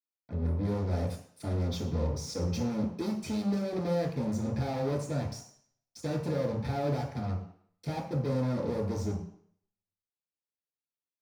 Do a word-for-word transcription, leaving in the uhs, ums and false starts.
and your real-life financial goals. So join eighteen million Americans and empower what's next. Start today at empower dot com. Tap the banner or visit